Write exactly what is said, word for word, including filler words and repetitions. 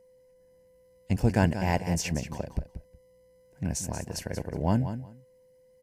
and click on Add Instrument Clip. I'm going to slide this right over to one.